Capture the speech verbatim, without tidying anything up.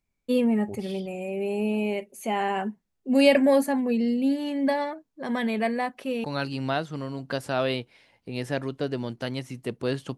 Y me la Ush. terminé de ver, o sea, muy hermosa, muy linda, la manera en la que... Con alguien más, uno nunca sabe en esas rutas de montaña si te puedes